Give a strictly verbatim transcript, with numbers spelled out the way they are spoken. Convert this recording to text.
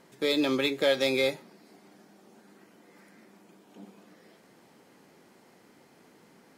पे नंबरिंग कर देंगे।